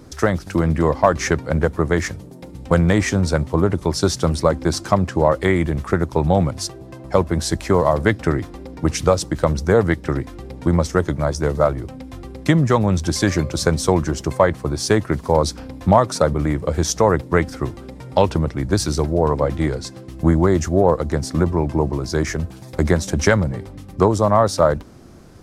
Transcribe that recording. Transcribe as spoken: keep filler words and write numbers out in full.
strength to endure hardship and deprivation. When nations and political systems like this come to our aid in critical moments, helping secure our victory, which thus becomes their victory, we must recognize their value. Kim Jong-un's decision to send soldiers to fight for this sacred cause marks, I believe, a historic breakthrough. Ultimately, this is a war of ideas. We wage war against liberal globalization, against hegemony. Those on our side